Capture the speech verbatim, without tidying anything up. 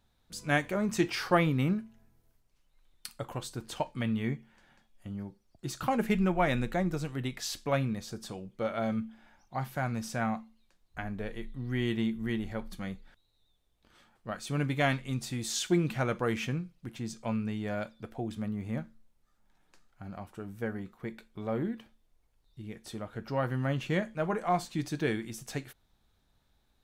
Now go into training across the top menu, and you'll it's kind of hidden away, and the game doesn't really explain this at all, but um, I found this out, and uh, it really, really helped me. Right, so you want to be going into swing calibration, which is on the uh, the pause menu here, and after a very quick load, you get to like a driving range here. Now what it asks you to do is to take